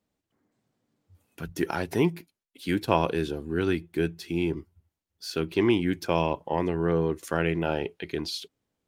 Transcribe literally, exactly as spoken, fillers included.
But do I think Utah is a really good team. So give me Utah on the road Friday night against